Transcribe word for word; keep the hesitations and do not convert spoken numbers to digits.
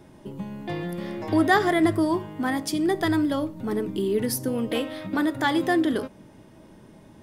ఉదాహరణకు మన చిన్నతనంలో మనం ఏడుస్తూ ఉంటే మన తల్లిదండ్రులు